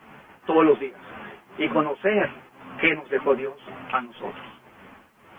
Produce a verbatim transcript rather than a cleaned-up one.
todos los días y conocer qué nos dejó Dios a nosotros.